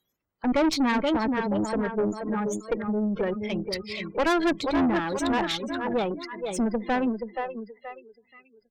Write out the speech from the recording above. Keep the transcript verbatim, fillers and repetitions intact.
I'm going to now try putting some of these nice thick moon glow paint. What I'll have to do now is to actually create some of the very